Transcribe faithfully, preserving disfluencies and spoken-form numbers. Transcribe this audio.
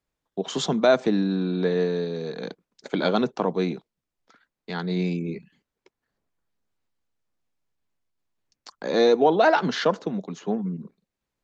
وخصوصا بقى في ال- في الاغاني الطربيه يعني. آه، والله لا، مش شرط ام كلثوم.